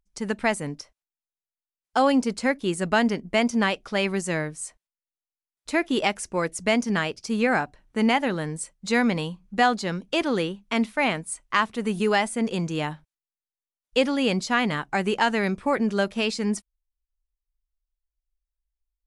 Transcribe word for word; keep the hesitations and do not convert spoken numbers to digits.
to the present. Owing to Turkey's abundant bentonite clay reserves, Turkey exports bentonite to Europe, the Netherlands, Germany, Belgium, Italy, and France, after the U S and India. Italy and China are the other important locations